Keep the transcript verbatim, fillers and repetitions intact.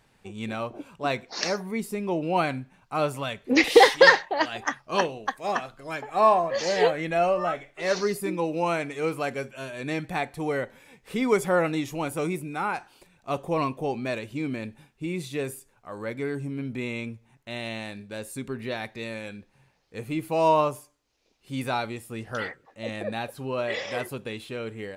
you know, like every single one, I was like, shit, like, oh, fuck, like, oh, damn, you know, like every single one, it was like a, a, an impact to where he was hurt on each one. So he's not a quote unquote meta-human. He's just a regular human being and that's super jacked. And if he falls, he's obviously hurt. And that's what, that's what they showed here.